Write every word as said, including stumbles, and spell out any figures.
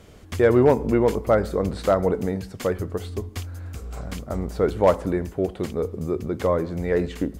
Yeah, we want, we want the players to understand what it means to play for Bristol. Um, and so it's vitally important that the, the guys in the age group